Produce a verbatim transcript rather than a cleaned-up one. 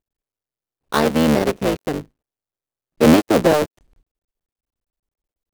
I V medication. Initial dose